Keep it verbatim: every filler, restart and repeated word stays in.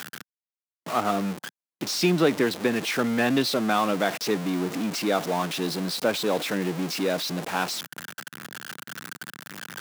Um, it seems like there's been a tremendous amount of activity with E T F launches, and especially alternative E T Fs in the past